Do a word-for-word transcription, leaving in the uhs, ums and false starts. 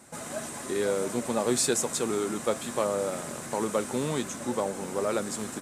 Et euh, donc on a réussi à sortir le, le papy par, par le balcon et du coup bah, on, voilà, la maison était